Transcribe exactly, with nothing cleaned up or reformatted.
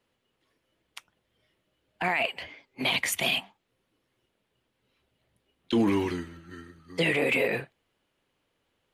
All right, next thing. Do do do. Do do do.